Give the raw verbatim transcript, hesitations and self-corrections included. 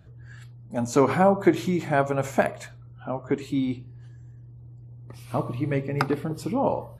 And so how could he have an effect? How could he, how could he make any difference at all?